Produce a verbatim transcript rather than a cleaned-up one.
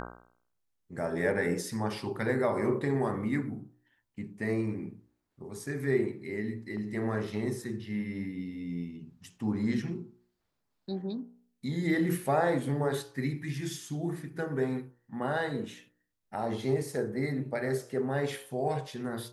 Galera aí se machuca legal. Eu tenho um amigo que tem, você vê, ele, ele tem uma agência de, de turismo Uhum. e ele faz umas tripes de surf também, mas a agência dele parece que é mais forte nas